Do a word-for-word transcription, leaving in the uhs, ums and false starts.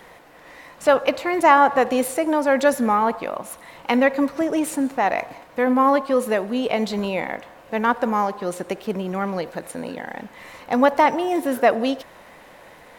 So it turns out that these signals are just molecules, and they're completely synthetic. They're molecules that we engineered. They're not the molecules that the kidney normally puts in the urine. And what that means is that we